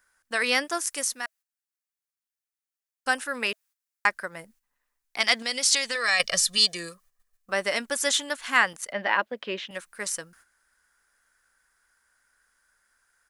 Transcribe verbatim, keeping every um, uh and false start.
The Oriental Schismatic Confirmation Sacrament, and administer the rite as we do, by the imposition of hands and the application of chrism.